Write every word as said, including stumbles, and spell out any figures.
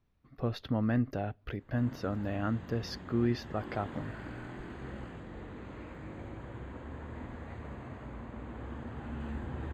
Post momenta pripenso neante skuis la kapon.